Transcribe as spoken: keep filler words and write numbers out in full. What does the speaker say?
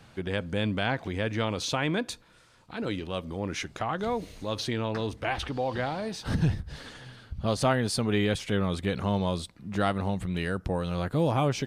Good to have Ben back. We had you on assignment. I know you love going to Chicago. Love seeing all those basketball guys. I was talking to somebody yesterday when I was getting home. I was driving home from the airport, and they're like, oh, how is Chicago?